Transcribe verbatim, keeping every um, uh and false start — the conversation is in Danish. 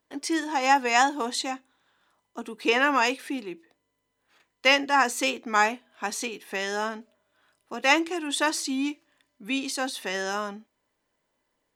En tid har jeg været hos jer, og du kender mig ikke, Filip. Den, der har set mig, har set faderen. Hvordan kan du så sige, vis os faderen?